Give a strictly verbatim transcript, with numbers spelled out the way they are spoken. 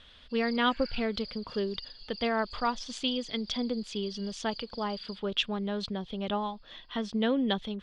We are now prepared to conclude that there are processes and tendencies in the psychic life of which one knows nothing at all, has known nothing